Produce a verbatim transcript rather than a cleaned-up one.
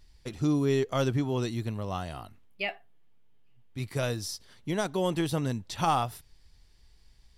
who are the people that you can rely on. Yep. Because you're not going through something tough